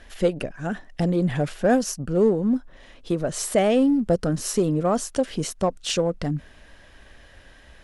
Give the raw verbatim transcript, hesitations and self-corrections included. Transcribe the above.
figure, and in her first bloom he was saying, but on seeing Rostov he stopped short and